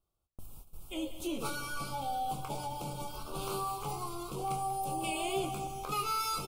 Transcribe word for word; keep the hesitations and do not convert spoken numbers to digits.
eighteen.